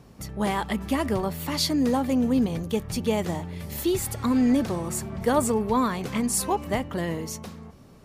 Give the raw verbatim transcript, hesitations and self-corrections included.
where a gaggle of fashion-loving women get together, feast on nibbles, guzzle wine and swap their clothes.